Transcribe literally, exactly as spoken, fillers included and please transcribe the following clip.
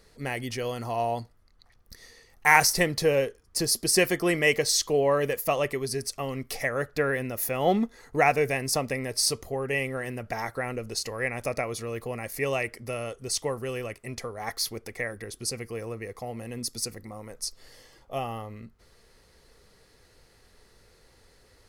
Maggie Gyllenhaal, asked him to to specifically make a score that felt like it was its own character in the film rather than something that's supporting or in the background of the story. And I thought that was really cool. And I feel like the, the score really like interacts with the character, specifically Olivia Colman, in specific moments. Um,